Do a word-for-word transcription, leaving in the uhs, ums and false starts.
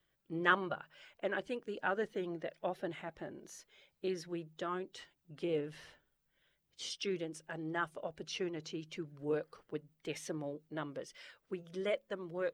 number. And I think the other thing that often happens is we don't give students enough opportunity to work with decimal numbers. We let them work